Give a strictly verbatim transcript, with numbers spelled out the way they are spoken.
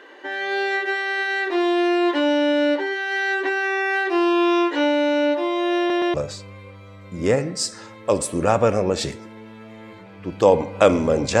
I ells els donaven a la gent. Tothom en menjar